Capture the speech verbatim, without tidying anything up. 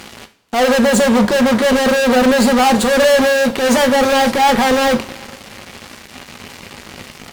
और कहते से भूखे भूखे मर रहे, घर में से बाहर छोड़ रहे हैं, कैसा करना है, क्या खाना है।